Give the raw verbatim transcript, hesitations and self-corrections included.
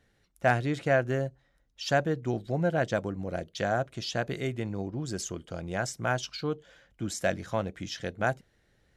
تحریر کرده شب دوم رجب المرجب که شب عید نوروز سلطانی است مشق شد دوستعلی خان پیشخدمت